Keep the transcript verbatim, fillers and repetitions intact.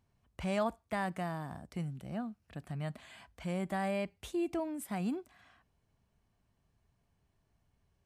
배었다가 되는데요. 그렇다면 배다의 피동사인